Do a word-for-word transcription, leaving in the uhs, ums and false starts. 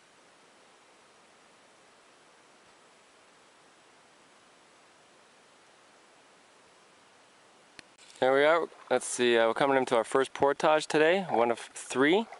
There we are. Let's see, uh, we're coming into our first portage today, one of three.